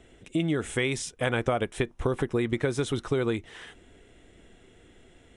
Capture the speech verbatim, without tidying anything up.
in your face, and I thought it fit perfectly because this was clearly